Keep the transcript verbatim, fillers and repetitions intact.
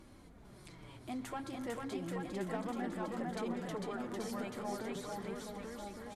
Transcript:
In twenty fifteen, your government will continue to work with stakeholders